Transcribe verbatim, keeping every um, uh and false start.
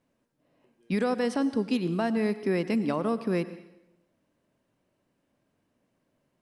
유럽에선 독일 임마누엘 교회 등 여러 교회